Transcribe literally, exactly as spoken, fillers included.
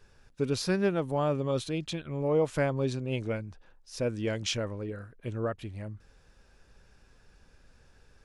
"The descendant of one of the most ancient and loyal families in England," said the young Chevalier, interrupting him.